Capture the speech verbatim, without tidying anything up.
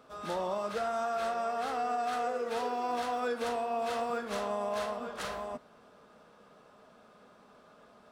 مادر وای وای وای